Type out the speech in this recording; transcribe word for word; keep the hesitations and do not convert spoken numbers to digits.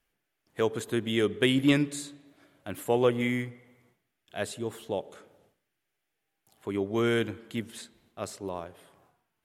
Help us to be obedient and follow you as your flock, for your word gives us life.